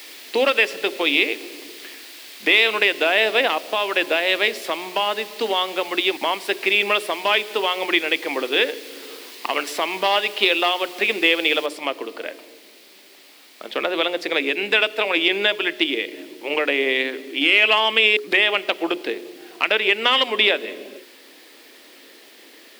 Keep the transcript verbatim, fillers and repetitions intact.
தூர தேசத்துக்கு போய் தேவனுடைய தயவை, அப்பாவுடைய தயவை சம்பாதித்து வாங்க முடியும், மாம்ச கிரியின் மேல சம்பாதித்து வாங்க முடியும் நினைக்கும் பொழுது அவன் சம்பாதிக்க எல்லாவற்றையும் தேவன் இலவசமாக கொடுக்கிறார். நான் சொன்னது விளங்குச்சுங்களா? எந்த இடத்துல உங்களுடைய இன்னபிலிட்டியே, உங்களுடைய இயலாமையை தேவன்கிட்ட கொடுத்து, ஆண்டவர் என்னால முடியாது,